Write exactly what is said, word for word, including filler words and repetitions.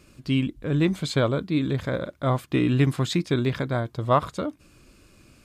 Die lymfecellen, die liggen, of die lymfocyten liggen daar te wachten.